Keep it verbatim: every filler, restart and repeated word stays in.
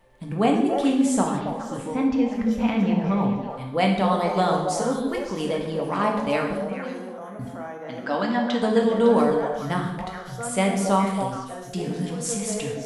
And when the king saw it, he sent his companion home, and went on alone so quickly that he arrived there before him. And going up to the little door, knocked, and said softly, "Dear little sister,